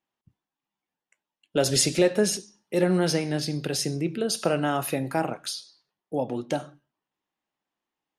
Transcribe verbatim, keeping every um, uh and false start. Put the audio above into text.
Les bicicletes eren unes eines imprescindibles per anar a fer encàrrecs, o a voltar.